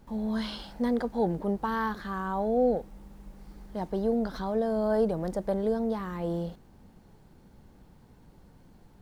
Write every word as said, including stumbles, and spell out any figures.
โอ้ยนั่นก็ผมคุณป้าเขาอย่าไปยุ่งกับเขาเลยเดี๋ยวมันจะเป็นเรื่องใหญ่